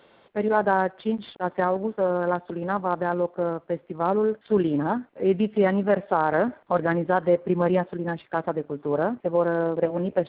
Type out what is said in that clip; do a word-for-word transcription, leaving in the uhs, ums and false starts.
Perioada cinci șase august la Sulina va avea loc festivalul Sulina, ediție aniversară, organizat de Primăria Sulina și Casa de Cultură. Se vor reuni pe